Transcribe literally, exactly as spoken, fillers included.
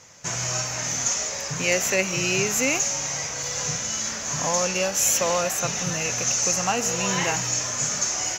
E essa é Rise. Olha só essa boneca, que coisa mais linda.